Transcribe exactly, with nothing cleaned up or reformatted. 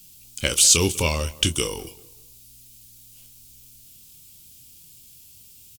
have so far to go.